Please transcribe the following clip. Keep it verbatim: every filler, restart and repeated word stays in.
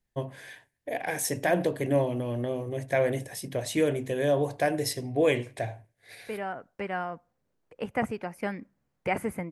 Hace tanto que no, no, no, no estaba en esta situación y te veo a vos tan desenvuelta. Pero, pero, ¿esta situación te hace sentir